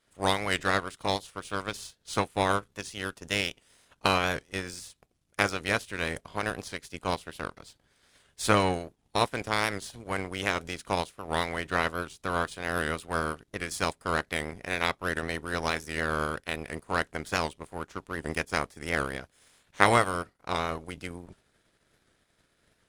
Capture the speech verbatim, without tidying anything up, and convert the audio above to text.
wrong-way drivers' calls for service so far this year to date uh, is, as of yesterday, one hundred sixty calls for service. So oftentimes when we have these calls for wrong-way drivers, there are scenarios where it is self-correcting and an operator may realize the error and, and correct themselves before a trooper even gets out to the area. However, uh, we do